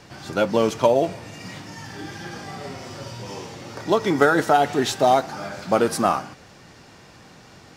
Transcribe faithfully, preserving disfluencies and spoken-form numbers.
So that blows coal. Looking very factory stock, but it's not.